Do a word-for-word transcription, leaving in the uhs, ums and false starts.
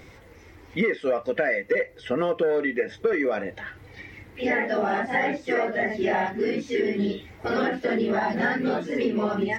イエスは答えて、その通りですと言われた。ピラトは祭司長たちや群衆に、この人には何の罪も見つ